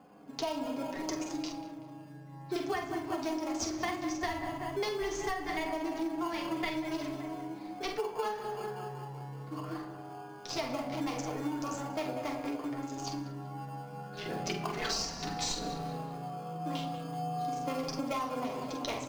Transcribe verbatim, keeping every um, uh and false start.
Kane était plus toxique. Les poisons proviennent de la surface du sol. Même le sol de la vallée du vent est contaminé. Mais pourquoi Pourquoi Qui a bien pu mettre le monde dans un tel état de décomposition? Tu as découvert ça toute seule. Oui, j'essaie de trouver un remède efficace